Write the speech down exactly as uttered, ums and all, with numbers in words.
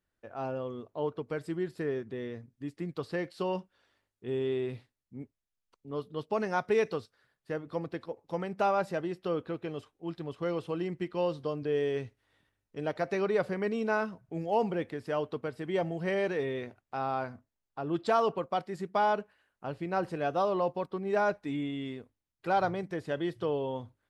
al autopercibirse de distinto sexo, eh, n- nos, nos ponen aprietos. Se ha- como te co- comentaba, se ha visto, creo que en los últimos Juegos Olímpicos, donde en la categoría femenina, un hombre que se autopercibía mujer eh, ha, ha luchado por participar, al final se le ha dado la oportunidad y claramente se ha visto